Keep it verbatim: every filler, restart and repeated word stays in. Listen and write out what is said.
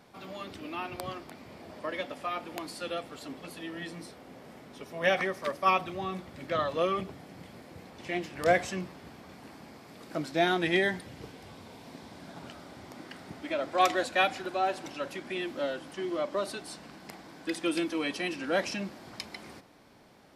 to one to a nine to one. I've already got the five to one set up for simplicity reasons. So for what we have here for a five to one, we've got our load. Change the direction. Comes down to here. We got our progress capture device, which is our two, P M, uh, two uh, prussets. This goes into a change of direction.